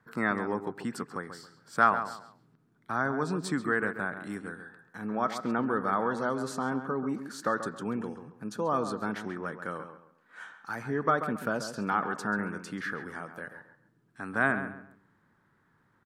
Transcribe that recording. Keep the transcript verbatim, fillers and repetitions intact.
working at a local pizza place, Sal's. I wasn't too great at that either, and watched the number of hours I was assigned per week start to dwindle until I was eventually let go. I hereby confess to not returning the t-shirt we had there. And then,